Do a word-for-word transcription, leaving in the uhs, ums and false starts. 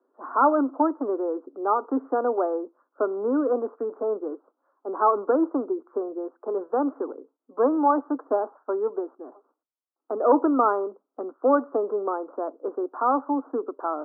how important it is not to shun away from new industry changes, and how embracing these changes can eventually bring more success for your business. An open mind and forward-thinking mindset is a powerful superpower